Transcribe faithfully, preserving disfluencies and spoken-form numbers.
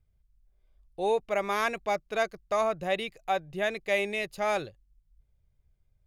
ओ प्रमाणपत्रक तह धरिक अध्ययन कयने छल।